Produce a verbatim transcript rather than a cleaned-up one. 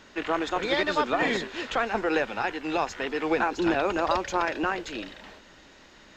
I promise not to forget his advice. Try number eleven. I didn't lost. Maybe it'll win uh, this time. No, no, I'll try nineteen.